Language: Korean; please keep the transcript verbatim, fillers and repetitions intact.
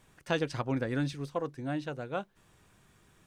사회적 자본이다 이런 식으로 서로 등한시하다가